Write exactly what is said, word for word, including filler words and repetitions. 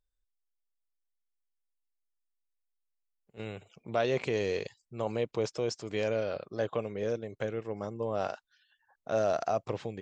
Mm, vaya que no me he puesto a estudiar ah, la economía del Imperio Romano a, a, a profundidad.